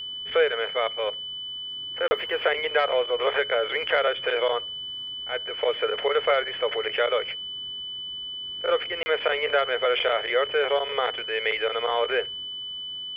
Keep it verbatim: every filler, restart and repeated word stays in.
سایر محورها ترافیک سنگین در آزادراه قزوین کرج تهران حد فاصله پل فردیس تا پل کلاک. ترافیک نیمه سنگین در محور شهریار تهران محدوده میدان معاده.